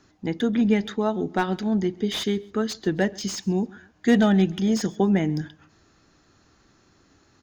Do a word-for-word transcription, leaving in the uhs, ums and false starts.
n'est obligatoire au pardon des péchés post-baptismaux que dans l'Église romaine.